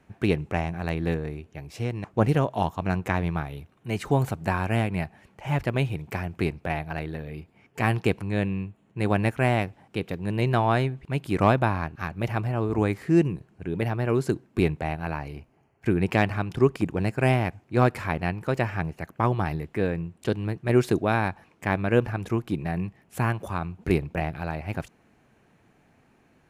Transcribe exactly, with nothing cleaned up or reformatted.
เปลี่ยนแปลงอะไรเลยอย่างเช่นวันที่เราออกกำลังกายใหม่ๆในช่วงสัปดาห์แรกเนี่ยแทบจะไม่เห็นการเปลี่ยนแปลงอะไรเลยการเก็บเงินในวันแรกๆเก็บจากเงินน้อยๆไม่กี่ร้อยบาทอาจไม่ทำให้เรารวยขึ้นหรือไม่ทำให้เรารู้สึกเปลี่ยนแปลงอะไรหรือในการทำธุรกิจวันแรกๆยอดขายนั้นก็จะห่างจากเป้าหมายเหลือเกินจนไม่, ไม่รู้สึกว่าการมาเริ่มทำธุรกิจนั้นสร้างความเปลี่ยนแปลงอะไรให้กับ